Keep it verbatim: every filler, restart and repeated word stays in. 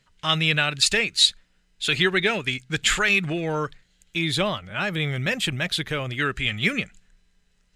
on the United States. So here we go. The, the trade war is on. And I haven't even mentioned Mexico and the European Union.